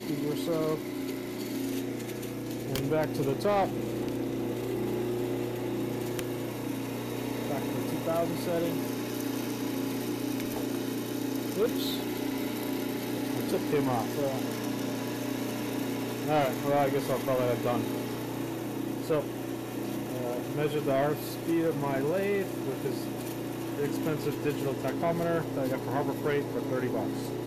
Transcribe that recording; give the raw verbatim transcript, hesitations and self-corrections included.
or so, and back to the top, back to the two thousand setting. Oops, I took him off. Uh, Alright, well I guess I'll call that done. So, uh, measured the R speed of my lathe with this expensive digital tachometer that I got for Harbor Freight for thirty bucks.